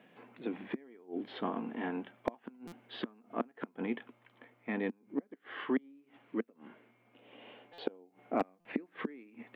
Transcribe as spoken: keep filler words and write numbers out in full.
It's a very old song and often sung unaccompanied and in rather free rhythm. So uh, feel free